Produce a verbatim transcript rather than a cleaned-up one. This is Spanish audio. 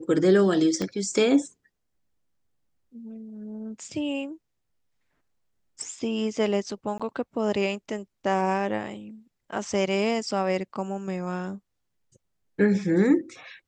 recuerde lo valiosa que usted es. Mm, sí, sí, se le supongo que podría intentar ay, hacer eso, a ver cómo me va. Ujú.